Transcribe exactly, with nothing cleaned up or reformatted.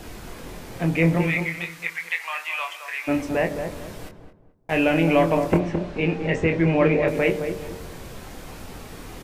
and came from Epic Technology last three months back. I'm learning a lot of things in S A P Model F I.